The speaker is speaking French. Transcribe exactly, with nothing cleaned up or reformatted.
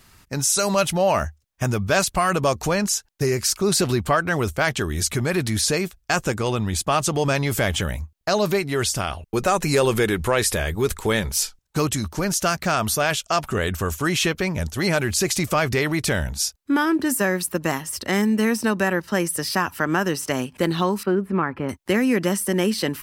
and so much more. And the best part about Quince, they exclusively partner with factories committed to safe, ethical, and responsible manufacturing. Elevate your style without the elevated price tag with Quince. Go to quince.com slash upgrade for free shipping and three sixty-five day returns. Mom deserves the best, and there's no better place to shop for Mother's Day than Whole Foods Market. They're your destination